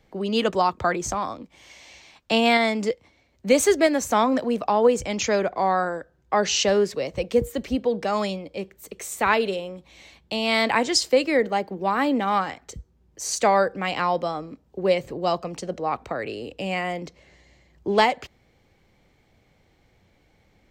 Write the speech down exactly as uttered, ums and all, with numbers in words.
we need a block party song. And this has been the song that we've always introed our our shows with. It gets the people going. It's exciting. And I just figured, like, why not start my album with Welcome to the Block Party and let